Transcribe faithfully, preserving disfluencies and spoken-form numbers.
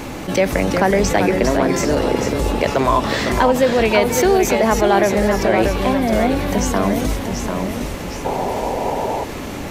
different colors that you're gonna want to get them all. I was able to get two, so they have a lot of inventory. And the sound, the sound.